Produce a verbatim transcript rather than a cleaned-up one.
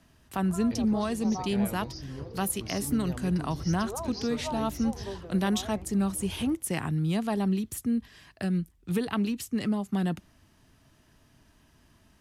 Wann sind die Mäuse mit dem satt, was sie essen und können auch nachts gut durchschlafen? Und dann schreibt sie noch, sie hängt sehr an mir, weil am liebsten, ähm, will am liebsten immer auf meiner